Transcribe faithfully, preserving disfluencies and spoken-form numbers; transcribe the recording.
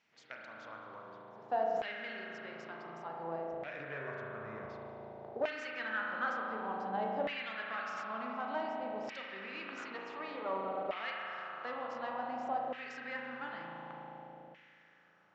Spent on cycleways. Fair to say millions being spent on cycleways. Uh, it'll be a lot of money, yes. When is it going to happen? That's what people want to know. Coming in on their bikes this morning, we've had loads of people stopping. We've even seen a three-year-old on a bike. They want to know when these cycle routes will be up and running.